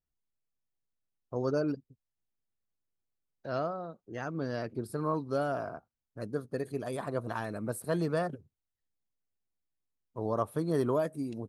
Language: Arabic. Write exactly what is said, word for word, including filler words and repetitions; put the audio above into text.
هو ده اللي... اه يا عم، كريستيانو رونالدو ده هداف تاريخي لاي حاجه في العالم، بس خلي بالك، هو رافينيا دلوقتي